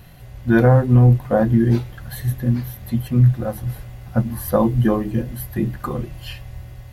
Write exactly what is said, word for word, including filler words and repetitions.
There are no graduate assistant teaching classes at the South Georgia State College.